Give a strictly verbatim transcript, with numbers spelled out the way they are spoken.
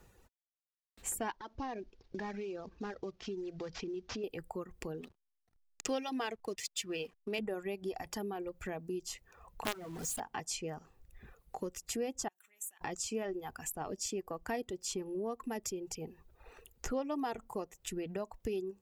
Sa apar gariyo mar okinyi boche nitie e kor polo. Thuolo mar koth chwe medore gi atamalo prabich koromo sa achiel. Koth chwe chakre sa achiel nyaka sa ochiko kaeto chieng' wuok matin tin. Thuolo mar koth chwe dok piny